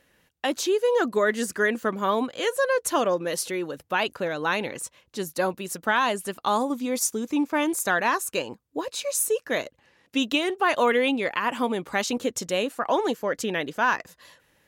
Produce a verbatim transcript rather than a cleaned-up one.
Achieving a gorgeous grin from home isn't a total mystery with Byte Clear aligners. Just don't be surprised if all of your sleuthing friends start asking, what's your secret? Begin by ordering your at-home impression kit today for only fourteen ninety-five.